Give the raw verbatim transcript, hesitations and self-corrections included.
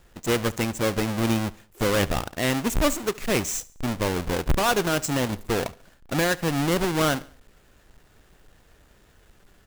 everything so I've been winning forever. And this wasn't the case in volleyball. Prior to nineteen eighty-four, America never won